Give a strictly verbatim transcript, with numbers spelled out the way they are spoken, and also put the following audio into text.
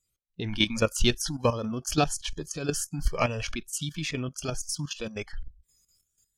Im Gegensatz hierzu waren Nutzlastspezialisten für eine spezifische Nutzlast zuständig.